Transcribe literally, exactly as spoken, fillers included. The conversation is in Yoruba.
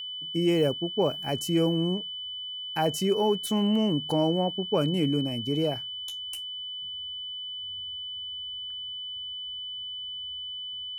iye rẹ̀ púpọ̀ àti ohun àti ó tún mú nǹkan wọ́n púpọ̀ ní ìlú Nàìjíríà.